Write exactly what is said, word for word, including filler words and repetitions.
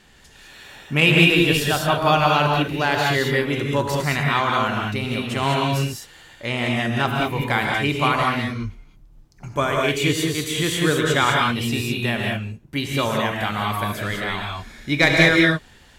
Maybe they just snuck up on a lot of people last year. Maybe the book's kind of out on Daniel Jones, and enough people have gotten tape on him. But it's just it's just really shocking to see them be so inept on offense right now. You got Derrick